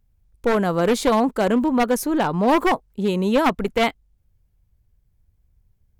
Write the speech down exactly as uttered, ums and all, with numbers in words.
போன வருஷம் கரும்பு மகசூல் அமோகம், இனியும் அப்படித்தான்.